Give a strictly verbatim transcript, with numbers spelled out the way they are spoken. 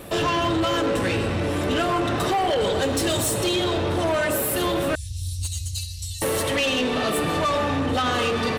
Haul laundry, load coal until steel pours silver stream of chrome-lined